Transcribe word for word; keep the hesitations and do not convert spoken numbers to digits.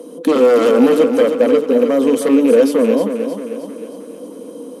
que debemos de tratar de tener más uso al ingreso, ¿no?